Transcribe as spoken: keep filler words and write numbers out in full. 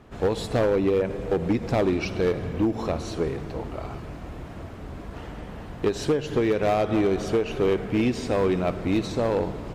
postao je obitalište Duha Svetoga. Jer sve što je radio i sve što je pisao i napisao,